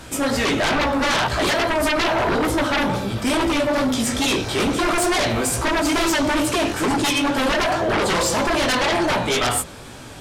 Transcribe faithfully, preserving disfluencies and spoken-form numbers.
つの獣医ダンロップがタイヤの構造が動物の腹に似ているということに気づき、研究を重ね息子の自転車に取り付け空気入りのタイヤが登場したという流れになっています。